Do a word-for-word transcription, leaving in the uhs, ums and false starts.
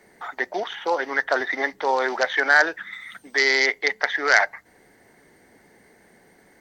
de curso en un establecimiento educacional de esta ciudad.